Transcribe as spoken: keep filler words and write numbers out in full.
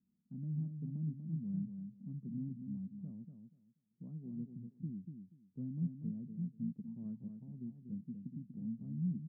I may have some money somewhere, unbeknown to myself, so I will look and see, though I must say I do think it hard that all the expenses should be borne by me.